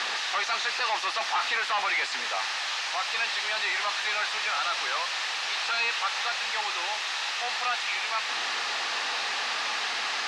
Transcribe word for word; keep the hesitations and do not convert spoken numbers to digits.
더 이상 쓸 데가 없어서 바퀴를 쏴버리겠습니다. 바퀴는 지금 현재 유리막 클리너를 쏘진 않았고요. 이 차의 바퀴 같은 경우도 펌프나 유리막